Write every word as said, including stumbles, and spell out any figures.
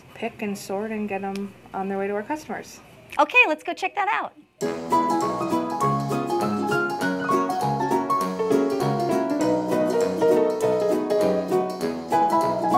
pick and sort and get them on their way to our customers. Okay, let's go check that out.